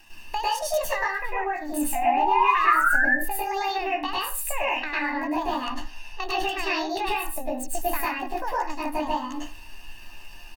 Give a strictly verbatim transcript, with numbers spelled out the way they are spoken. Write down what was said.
Then she took off her working skirt and her house boots and laid her best skirt out on the bed, and her tiny dress boots beside the foot of the bed.